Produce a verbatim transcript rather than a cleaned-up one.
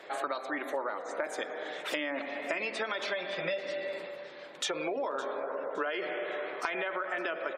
for about three to four rounds. That's it. And anytime I try and commit to more, right, I never end up